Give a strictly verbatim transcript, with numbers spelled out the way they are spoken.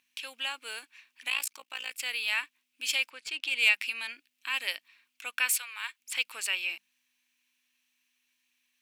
थेवब्लाबो राजगपालाचारिया बिसायख'थि गेलेयाखैमोन आरो प्रकाशमआ सायख'जायो।